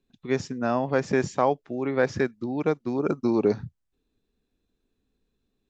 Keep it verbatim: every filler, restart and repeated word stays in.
porque senão vai ser sal puro e vai ser dura, dura, dura.